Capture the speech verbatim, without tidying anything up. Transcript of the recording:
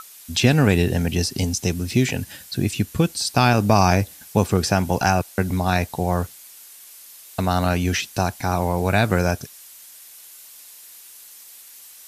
generated images in Stable Diffusion. So if you put style by, well, for example, Alfred, Mike, or Amano Yoshitaka, or whatever that